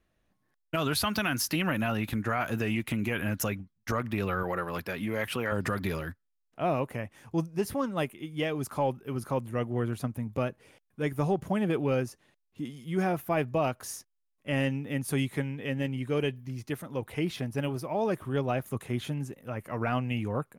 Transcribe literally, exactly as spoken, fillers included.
No, there's something on Steam right now that you can draw that you can get, and it's like drug dealer or whatever like that. You actually are a drug dealer. Oh, okay. Well, this one, like, yeah, it was called it was called Drug Wars or something, but like the whole point of it was you have five bucks, and and so you can, and then you go to these different locations, and it was all like real life locations, like around New York,